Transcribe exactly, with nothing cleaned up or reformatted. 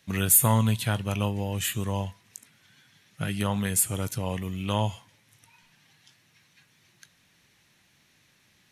رسان کربلا و عاشورا و ایام اسارت آل الله